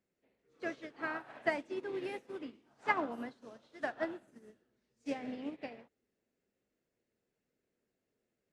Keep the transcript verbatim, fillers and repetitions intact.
就是他在基督耶稣里向我们所施的恩慈，显明给